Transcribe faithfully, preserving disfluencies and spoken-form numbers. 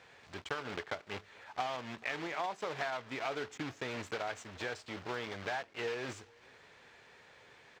determined to cut me. Um, and we also have the other two things that I suggest you bring, and that is